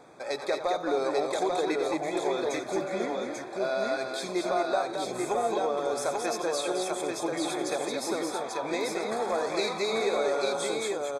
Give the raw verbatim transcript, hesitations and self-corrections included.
Être capable, entre autres, d'aller produire du contenu euh, qui n'est pas là pour vendre sa prestation, son produit ou son service, mais pour aider, euh, aider